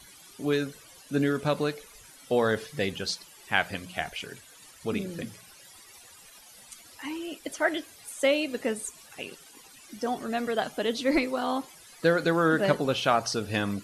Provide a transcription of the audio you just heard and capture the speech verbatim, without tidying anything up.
with the New Republic, or if they just have him captured. What do you mm. think? I it's hard to say because I don't remember that footage very well. There, there were but... a couple of shots of him